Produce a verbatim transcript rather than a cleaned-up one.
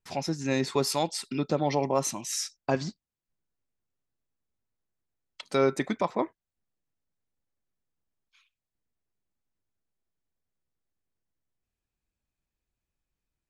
française des années soixante, notamment Georges Brassens. Avis? T'as- T'écoutes parfois?